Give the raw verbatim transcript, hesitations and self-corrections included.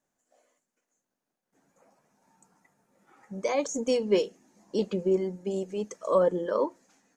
That's the way it will be with our love.